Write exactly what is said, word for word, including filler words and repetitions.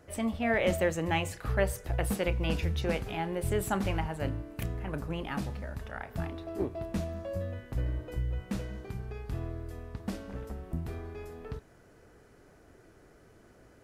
What's in here is there's a nice crisp acidic nature to it, and this is something that has a kind of a green apple character, I find. Ooh.